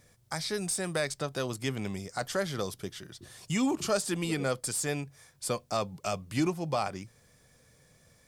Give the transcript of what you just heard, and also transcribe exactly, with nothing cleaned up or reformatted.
I shouldn't send back stuff that was given to me. I treasure those pictures. You trusted me enough to send some a, a beautiful body